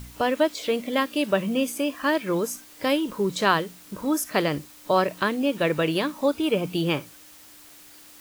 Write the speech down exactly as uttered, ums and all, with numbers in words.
पर्वत श्रृंखला के बढ़ने से हर रोज कई भूचाल, भूस्खलन और अन्य गड़बड़ियां होती रहती हैं।